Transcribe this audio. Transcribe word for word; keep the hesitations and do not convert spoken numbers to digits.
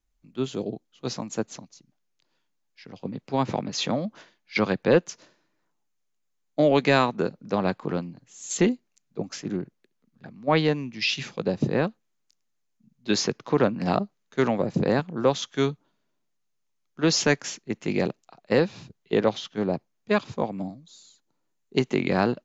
deux euros soixante-sept centimes. Je le remets pour information. Je répète, on regarde dans la colonne C, donc c'est la moyenne du chiffre d'affaires de cette colonne-là que l'on va faire lorsque le sexe est égal à F et lorsque la performance est égale